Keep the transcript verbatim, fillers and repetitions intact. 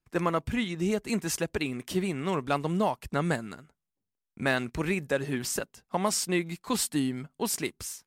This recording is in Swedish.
där man av prydhet inte släpper in kvinnor bland de nakna männen. Men på Riddarhuset har man snygg kostym och slips.